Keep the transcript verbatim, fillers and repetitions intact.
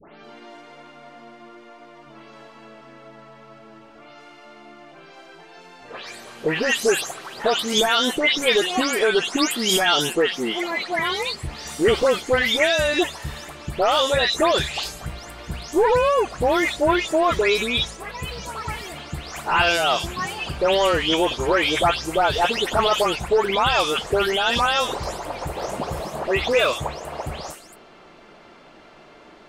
Is this the Cookie Mountain cookie or the Key or the Kooky Mountain cookie? This looks pretty good! Oh, look at that torch! Woohoo! four forty-four, baby! I don't know. Don't worry, you look great. You're about to go back. I think you're coming up on forty miles or thirty-nine miles. How do you feel?